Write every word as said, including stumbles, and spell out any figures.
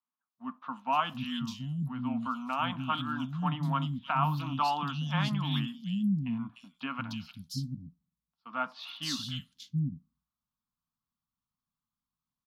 would provide you with over nine hundred twenty-one thousand dollars annually in dividends. So that's huge.